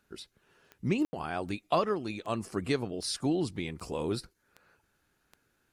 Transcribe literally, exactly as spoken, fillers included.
Meanwhile, the utterly unforgivable schools being closed